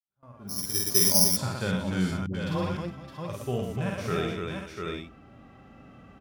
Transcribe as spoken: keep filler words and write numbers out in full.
Existing on Saturn's moon, a form naturally, naturally